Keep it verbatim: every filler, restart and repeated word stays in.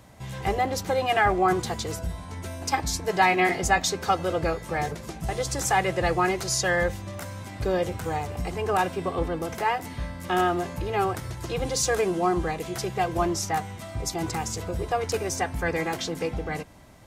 And then just putting in our warm touches. Attached to the diner is actually called Little Goat Bread. I just decided that I wanted to serve good bread. I think a lot of people overlook that. Um, you know, even just serving warm bread, if you take that one step, is fantastic. But we thought we'd take it a step further and actually bake the bread.